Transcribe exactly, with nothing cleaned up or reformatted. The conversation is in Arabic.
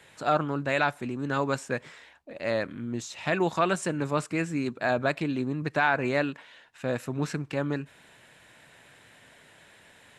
ارنولد هيلعب في اليمين اهو، بس آه، مش حلو خالص ان فاسكيز يبقى باك اليمين بتاع الريال في في موسم كامل.